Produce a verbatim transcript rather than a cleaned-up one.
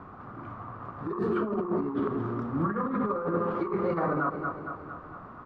This tool is really good if they have enough.